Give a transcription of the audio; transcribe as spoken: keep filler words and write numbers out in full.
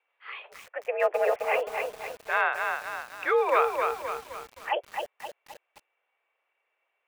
作ってみようと思います。はいはいはい。ああ、今日は。はいはいはい。